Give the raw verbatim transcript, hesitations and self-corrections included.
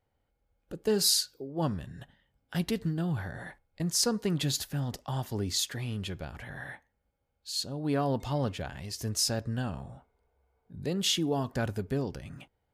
But this woman, I didn't know her, and something just felt awfully strange about her. So we all apologized and said no. Then she walked out of the building,